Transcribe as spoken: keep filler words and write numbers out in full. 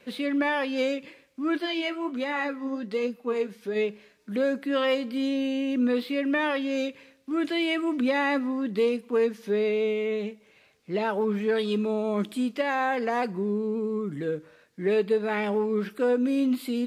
Monsieur le marié, voudriez-vous bien vous décoiffer? Le curé dit, monsieur le marié, voudriez-vous bien vous décoiffer? La rougerie montit à la goule, le devint rouge comme une citrouille.